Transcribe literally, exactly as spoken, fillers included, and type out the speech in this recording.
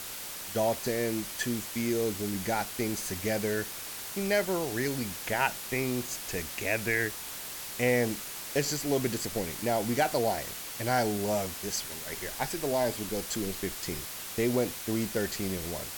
Dalton, Two Fields, when we got things together. We never really got things together, and it's just a little bit disappointing. Now, we got the Lions, and I love this one right here. I said the Lions would go two and fifteen. They went three, thirteen, and one.